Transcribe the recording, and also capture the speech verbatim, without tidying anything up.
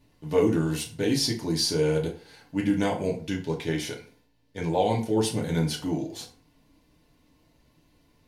voters basically said, we do not want duplication in law enforcement and in schools.